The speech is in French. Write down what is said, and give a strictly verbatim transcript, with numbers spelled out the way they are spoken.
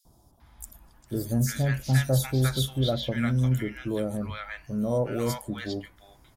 L'émission prend sa source sur la commune de Ploueren, au nord-ouest du bourg.